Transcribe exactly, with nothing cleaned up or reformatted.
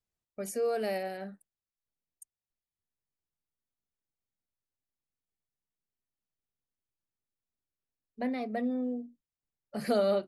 Hồi xưa là bên này bên ờ,